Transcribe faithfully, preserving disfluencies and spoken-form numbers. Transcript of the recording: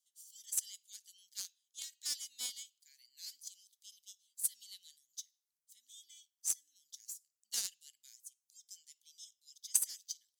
fără să le poată mânca, iar pe ale mele, care n-am ținut pilbii, să mi le mănânce. Femeile să nu muncească, dar bărbații pot îndeplini orice sarcină.